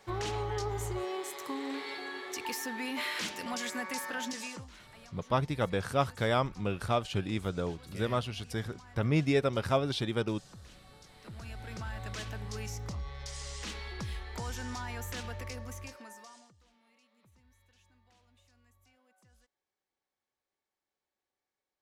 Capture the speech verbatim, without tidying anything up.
בפרקטיקה בהכרח קיים מרחב של אי ודאות. זה משהו שצריך, תמיד יהיה את המרחב הזה של אי ודאות.